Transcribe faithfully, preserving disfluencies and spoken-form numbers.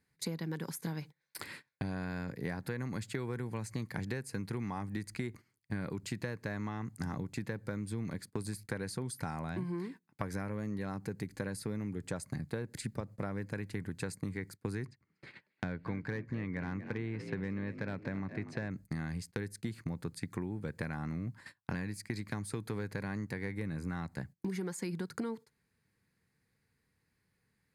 přijedeme do Ostravy? Já to jenom ještě uvedu, vlastně každé centrum má vždycky určité téma a určité pemzum expozic, které jsou stále, mm-hmm. a pak zároveň děláte ty, které jsou jenom dočasné. To je případ právě tady těch dočasných expozic. Konkrétně Grand Prix se věnuje teda tématice historických motocyklů, veteránů, ale já vždycky říkám, jsou to veteráni tak, jak je neznáte. Můžeme se jich dotknout?